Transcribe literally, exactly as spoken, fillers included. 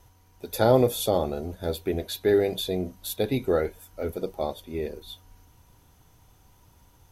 The town of Sarnen has been experiencing steady growth over the past years.